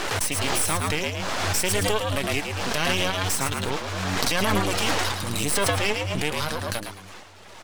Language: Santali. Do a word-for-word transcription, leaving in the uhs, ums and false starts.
ᱥᱤᱠᱤᱛ ᱥᱟᱶᱛᱮ ᱥᱮᱞᱮᱫᱚᱜ ᱞᱟᱹᱜᱤᱫ ᱫᱟᱲᱮᱭᱟᱜ ᱥᱟᱬᱫᱚ ᱡᱟᱱᱟᱢ ᱞᱟᱹᱜᱤᱫ ᱦᱤᱥᱟᱹᱵ ᱛᱮ ᱵᱮᱵᱚᱦᱟᱨᱚᱜ ᱠᱟᱱᱟ।